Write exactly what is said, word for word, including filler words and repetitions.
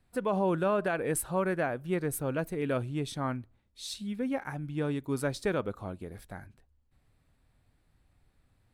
بهاءالله در اظهار دعوی رسالت الهیشان شیوه انبیای گذشته را به کار گرفتند.